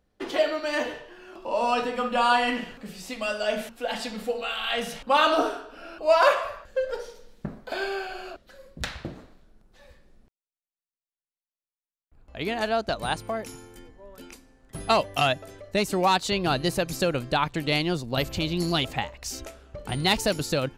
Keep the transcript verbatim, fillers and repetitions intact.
Cameraman! Oh, I think I'm dying. If you see my life flashing before my eyes. Mama! What? Are you gonna edit out that last part? Oh, uh, thanks for watching uh, this episode of Doctor Daniel's Life-Changing Life Hacks. On next episode,